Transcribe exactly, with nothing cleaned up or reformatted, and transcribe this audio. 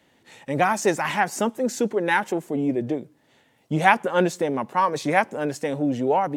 And God says, I have something supernatural for you to do. You have to understand my promise. You have to understand whose you are.